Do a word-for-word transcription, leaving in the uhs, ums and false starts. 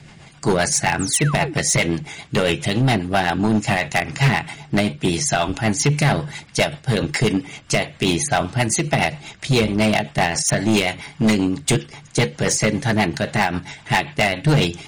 กว่า สามสิบแปดเปอร์เซ็นต์ โดยถึงแม้ว่ามูลค่าการค้าในปี สองพันสิบเก้า จะเพิ่มขึ้นจากปี สองพันสิบแปด เพียงในอัตราเฉลี่ย หนึ่งจุดเจ็ดเปอร์เซ็นต์ เท่านั้นก็ตามหากแต่ด้วย